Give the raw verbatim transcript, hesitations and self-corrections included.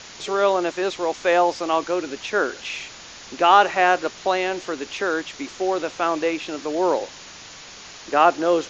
Israel, and if Israel fails, then I'll go to the church. God had a plan for the church before the foundation of the world. God knows